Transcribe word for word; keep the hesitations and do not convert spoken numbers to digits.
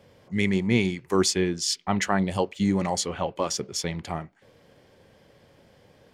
me, me, me, versus I'm trying to help you and also help us at the same time.